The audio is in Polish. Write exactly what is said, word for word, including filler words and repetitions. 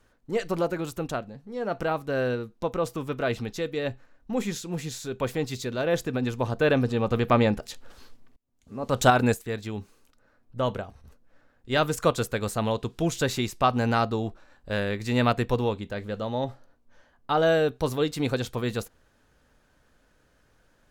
Nie, to dlatego, że jestem czarny. Nie, naprawdę, po prostu wybraliśmy ciebie. Musisz, musisz poświęcić się dla reszty, będziesz bohaterem, będziemy o tobie pamiętać. No to czarny stwierdził, dobra, ja wyskoczę z tego samolotu, puszczę się i spadnę na dół, e, gdzie nie ma tej podłogi, tak wiadomo. Ale pozwolicie mi chociaż powiedzieć o...